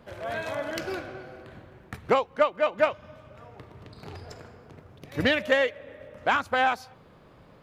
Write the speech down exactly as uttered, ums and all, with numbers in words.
Go, go, go, go. Communicate. Bounce pass.